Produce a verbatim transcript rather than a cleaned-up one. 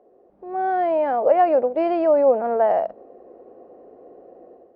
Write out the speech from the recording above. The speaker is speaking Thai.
ไม่อ่ะก็อยากอยู่ทุกที่ที่อยู่อยู่นั่นแหละ